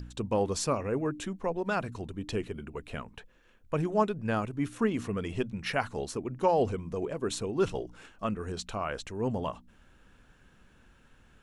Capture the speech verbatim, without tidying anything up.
to Baldassare were too problematical to be taken into account, but he wanted now to be free from any hidden shackles that would gall him, though ever so little, under his ties to Romola.